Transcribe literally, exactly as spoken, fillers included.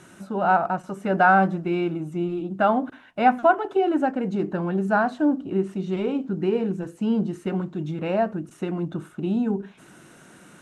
a, a sociedade deles. E então é a forma que eles acreditam. Eles acham que esse jeito deles, assim, de ser muito direto, de ser muito frio,